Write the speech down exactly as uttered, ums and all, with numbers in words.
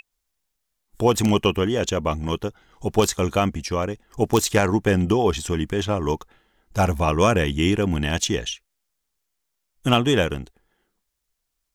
Poți mototoli acea bancnotă, o poți călca în picioare, o poți chiar rupe în două și să o lipești la loc, dar valoarea ei rămâne aceeași. În al doilea rând,